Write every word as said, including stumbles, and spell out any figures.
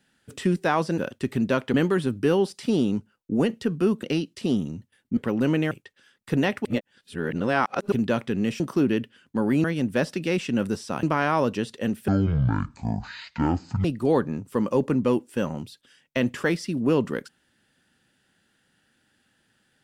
of two thousand to conduct members of Bill's team went to Booth eighteen preliminary connect with and allow to conduct initial included marine investigation of the site biologist and filmmaker Stephanie Gordon from Open Boat Films and Tracy Wildricks